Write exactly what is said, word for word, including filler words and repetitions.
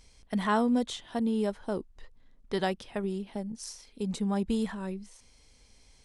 And how much honey of hope did I carry hence into my beehives?